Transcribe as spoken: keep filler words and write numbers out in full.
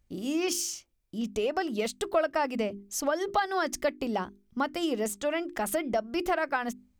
ಈಶ್ಶ್! ಈ ಟೇಬಲ್ ಎಷ್ಟ್ ಕೊಳಕಾಗಿದೆ, ಸ್ವಲ್ಪನೂ ಅಚ್ಕಟ್ಟಿಲ್ಲ ಮತ್ತೆ ಈ ರೆಸ್ಟೋರೆಂಟ್ ಕಸದ್ ಡಬ್ಬಿ ಥರ ಕಾಣಿಸ್ತಿದೆ.